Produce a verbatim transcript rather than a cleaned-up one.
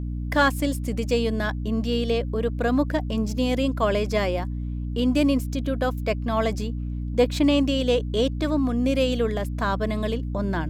ഖാസിൽ സ്ഥിതിചെയ്യുന്ന ഇന്ത്യയിലെ ഒരു പ്രമുഖ engineering കോളേജായ Indian institute of technology ദക്ഷിണേന്ത്യയിലെ ഏറ്റവും മുൻനിരയിലുള്ള സ്ഥാപനങ്ങളിൽ ഒന്നാണ്.